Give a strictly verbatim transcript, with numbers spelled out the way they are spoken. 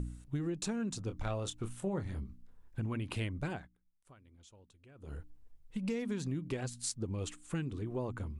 We returned to the palace before him, and when he came back, finding us all together, he gave his new guests the most friendly welcome.